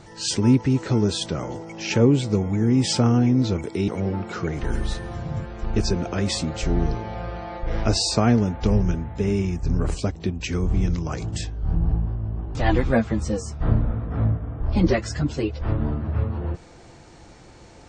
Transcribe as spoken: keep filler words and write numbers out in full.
Sleepy Callisto shows the weary signs of eight-old craters. It's an icy jewel, a silent dolmen bathed in reflected Jovian light. Standard references. Index complete.